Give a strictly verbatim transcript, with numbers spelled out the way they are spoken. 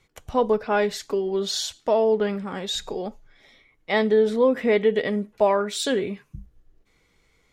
The public high school was Spalding High School and is located in Bar City.